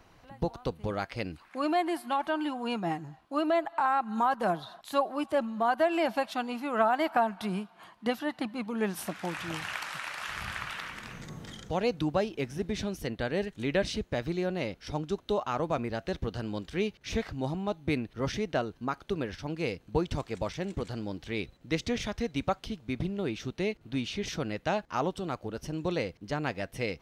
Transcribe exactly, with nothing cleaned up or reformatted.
বক্তব্য রাখেন। Women is not only women. Women are mother. So with a motherly affection, if you run a country, definitely people will support you. পরে Dubai exhibition সেন্টারের leadership প্যাভিলিয়নে সংযুক্ত আরব আমিরাতের প্রধানমন্ত্রী শেখ মোহাম্মদ বিন রশিদ আল মাকতুমের সঙ্গে বৈঠকে বসেন প্রধানমন্ত্রী। দেশটির সাথে দ্বিপাক্ষিক বিভিন্ন ইস্যুতে দুই শীর্ষ নেতা আলোচনা করেছেন বলে জানা গেছে।